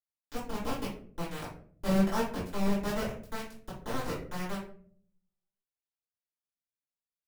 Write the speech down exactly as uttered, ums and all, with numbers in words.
and